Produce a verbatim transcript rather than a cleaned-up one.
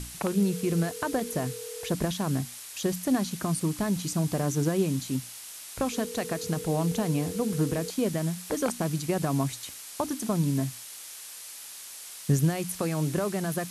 Po linii firmy A B C. Przepraszamy. Wszyscy nasi konsultanci są teraz zajęci. Proszę czekać na połączenie lub wybrać jeden, by zostawić wiadomość. Oddzwonimy. Znajdź swoją drogę na zakupy.